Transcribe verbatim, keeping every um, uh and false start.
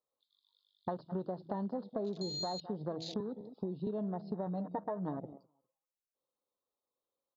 Els protestants als Països Baixos del Sud fugiren massivament cap al nord.